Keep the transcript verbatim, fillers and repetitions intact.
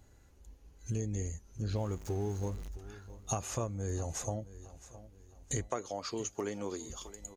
L'aîné, Jean le pauvre, a femme et enfants, et pas grand-chose pour les nourrir.